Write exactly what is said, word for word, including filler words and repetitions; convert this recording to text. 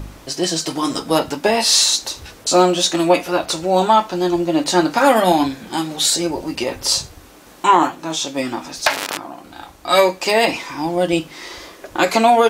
This is the one that worked the best. So I'm just going to wait for that to warm up, and then I'm going to turn the power on, and we'll see what we get. Alright, that should be enough. Let's turn the power on now. Okay, already, I can already